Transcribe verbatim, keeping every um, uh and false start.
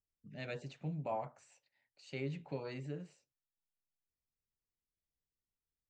É, vai ser tipo um box cheio de coisas.